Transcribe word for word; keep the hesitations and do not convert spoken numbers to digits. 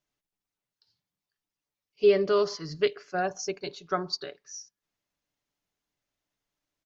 He endorses Vic Firth signature drumsticks.